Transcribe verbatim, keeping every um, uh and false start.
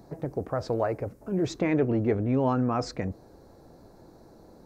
Technical press alike have understandably given Elon Musk and